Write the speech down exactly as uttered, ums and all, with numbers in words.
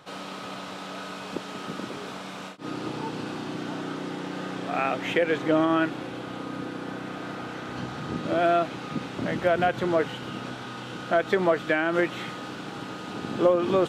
Wow, shit is gone. Well, I got not too much, not too much damage. Little, little